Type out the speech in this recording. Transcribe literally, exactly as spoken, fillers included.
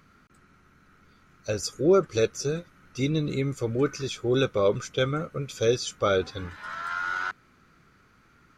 Als Ruheplätze dienen ihm vermutlich hohle Baumstämme und Felsspalten.